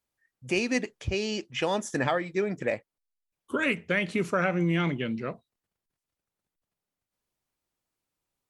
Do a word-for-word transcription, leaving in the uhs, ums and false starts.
David K. Johnston, how are you doing today? Great. Thank you for having me on again, Joe.